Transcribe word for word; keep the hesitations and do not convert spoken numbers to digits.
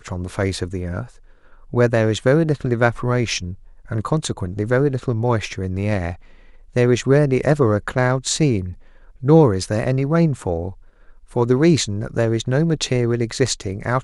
on the face of the earth, where there is very little evaporation and consequently very little moisture in the air, there is rarely ever a cloud seen, nor is there any rainfall, for the reason that there is no material existing out